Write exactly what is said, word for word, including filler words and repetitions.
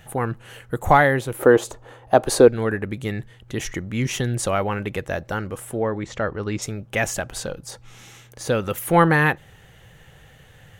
Platform requires a first episode in order to begin distribution, so I wanted to get that done before we start releasing guest episodes. So the format